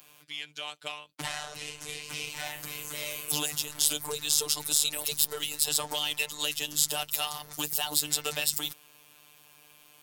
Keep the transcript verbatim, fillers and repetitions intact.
Albion dot com. Legends, the greatest social casino experience has arrived at Legends dot com with thousands of the best free